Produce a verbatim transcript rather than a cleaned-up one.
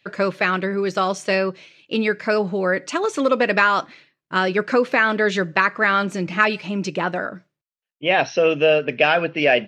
co-founder who is also in your cohort. Tell us a little bit about uh, your co-founders, your backgrounds, and how you came together. Yeah, so the the guy with the idea